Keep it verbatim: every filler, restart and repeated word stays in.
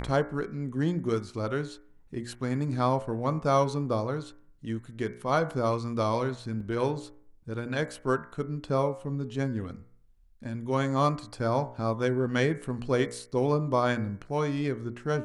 typewritten green goods letters explaining how for one thousand dollars you could get five thousand dollars in bills that an expert couldn't tell from the genuine, and going on to tell how they were made from plates stolen by an employee of the Treasury.